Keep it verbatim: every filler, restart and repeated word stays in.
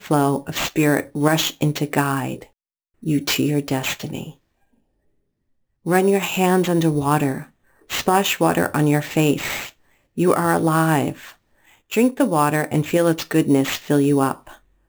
flow of spirit rush in to guide you to your destiny. Run your hands underwater. Splash water on your face. You are alive. Drink the water and feel its goodness fill you up.